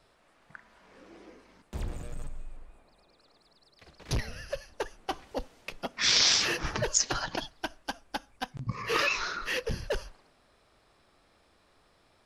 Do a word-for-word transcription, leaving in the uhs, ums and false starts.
That's funny.